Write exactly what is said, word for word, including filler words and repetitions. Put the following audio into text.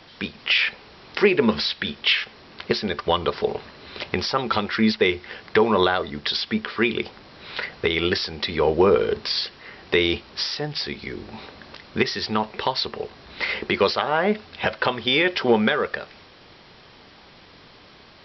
speech. Freedom of speech. Isn't it wonderful? In some countries they don't allow you to speak freely. They listen to your words. They censor you. This is not possible, because I have come here to America.